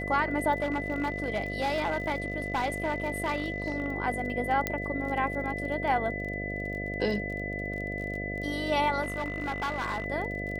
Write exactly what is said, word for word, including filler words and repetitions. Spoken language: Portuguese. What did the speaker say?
claro, mas ela tem uma formatura. E aí ela pede pros pais que ela quer sair com as amigas dela pra comemorar a formatura dela. É. E elas vão pra uma balada